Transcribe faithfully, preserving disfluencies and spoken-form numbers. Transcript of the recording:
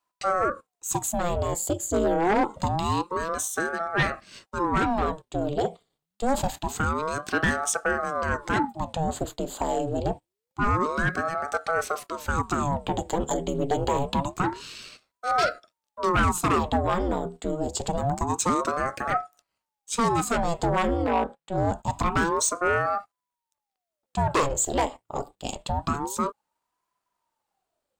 six minus six, zero. Then eight minus seven, one. Then one not two, two fifty-five. two fifty-five. two fifty-five ആയിട്ടെടുക്കാം. അത് dividend ആയിട്ടെടുക്കാം. Divisor ആയിട്ട് one not to വെച്ചിട്ട് നമുക്കത് ചെയ്ത് നോക്കണം. ചെയ്യുന്ന സമയത്ത് വൺ നോട്ട് ടു എത്ര ടൈംസ്? ടു ടൈംസ് അല്ലേ? Okay, two times